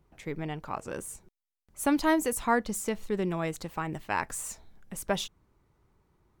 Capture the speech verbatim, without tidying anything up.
treatment and causes. Sometimes it's hard to sift through the noise to find the facts, especially